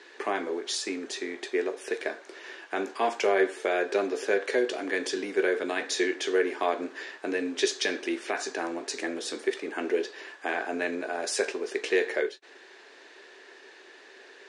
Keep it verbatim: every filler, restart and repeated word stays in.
primer, which seemed to, to be a lot thicker. Um, after I've uh, done the third coat, I'm going to leave it overnight to, to really harden, and then just gently flat it down once again with some fifteen hundred, uh, and then uh, settle with the clear coat.